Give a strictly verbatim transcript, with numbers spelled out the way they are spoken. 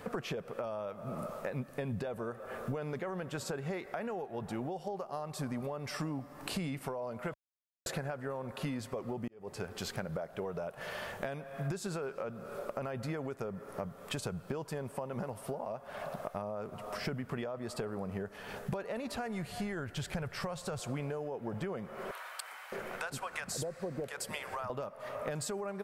Microchip uh, endeavor, when the government just said, hey, I know what we'll do. We'll hold on to the one true key for all encryption. You can have your own keys, but we'll be able to just kind of backdoor that. And this is a, a, an idea with a, a, just a built-in fundamental flaw. Uh, should be pretty obvious to everyone here. But anytime you hear, just kind of trust us, we know what we're doing, that's what gets, that's what gets, gets me riled up. And so what I'm going